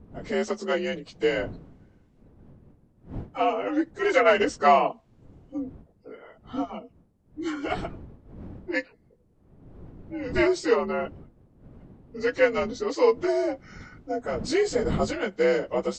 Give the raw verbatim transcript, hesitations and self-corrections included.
警察が家に来て、ああ、びっくりじゃないですか。ですよね。事件なんですよ。そうで、なんか人生で初めて私